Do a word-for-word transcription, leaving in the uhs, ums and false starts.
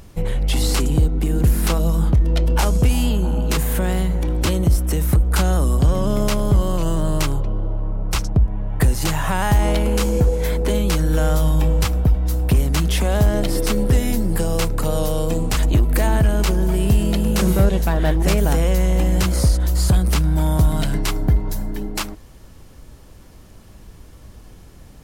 You see it beautiful. I'll be your friend when it's difficult. Cause you're high, then you're low. Give me trust and then go cold. You gotta believe. Promoted by Mandela. There's something more.